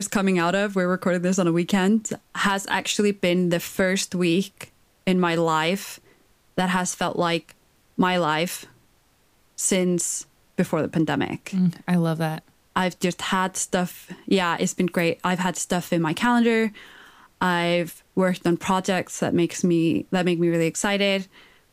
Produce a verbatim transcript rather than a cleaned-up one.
coming out of, we're recording this on a weekend, has actually been the first week in my life that has felt like my life since before the pandemic. Mm, I love that. I've just had stuff. Yeah, it's been great. I've had stuff in my calendar. I've worked on projects that makes me that make me really excited.